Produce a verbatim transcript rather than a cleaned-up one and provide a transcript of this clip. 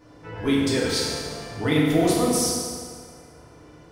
We did it. Reinforcements?